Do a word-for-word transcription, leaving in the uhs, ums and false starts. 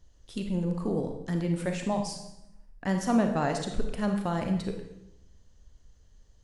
keeping them cool and in fresh moss, and some advise to put camphor into it.